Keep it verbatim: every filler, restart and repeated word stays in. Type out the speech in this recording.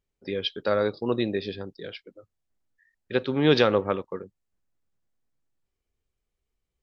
শান্তি আসবে, তার আগে কোনোদিন দেশে শান্তি আসবে না। এটা তুমিও জানো ভালো করে।